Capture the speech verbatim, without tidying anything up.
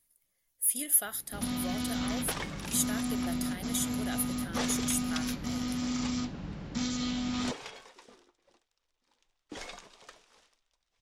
Vielfach tauchen Worte auf, die stark dem lateinischen oder afrikanischen Sprachen ähneln.